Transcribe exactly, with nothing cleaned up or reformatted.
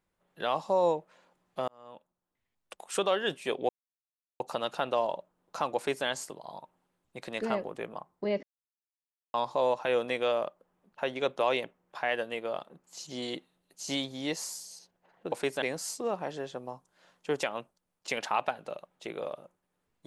然后，嗯、说到日剧，我我可能看到看过《非自然死亡》，你肯定看对，过对吗？我也然后还有那个他一个导演拍的那个 G G 一四非自然零四还是什么，就是讲警察版的这个